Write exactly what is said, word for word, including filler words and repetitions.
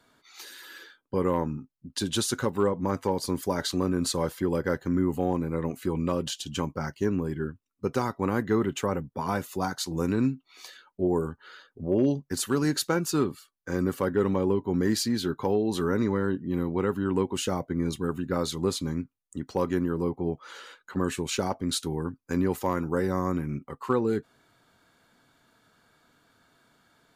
But um, to just to cover up my thoughts on flax linen, so I feel like I can move on and I don't feel nudged to jump back in later. But Doc, when I go to try to buy flax linen or wool, it's really expensive. And if I go to my local Macy's or Kohl's or anywhere, you know, whatever your local shopping is, wherever you guys are listening, you plug in your local commercial shopping store and you'll find rayon and acrylic.